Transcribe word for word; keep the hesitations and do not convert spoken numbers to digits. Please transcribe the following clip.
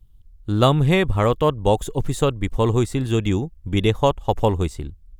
লম্হে ভাৰতত বক্স অফিচত বিফল হৈছিল যদিও বিদেশত সফল হৈছিল।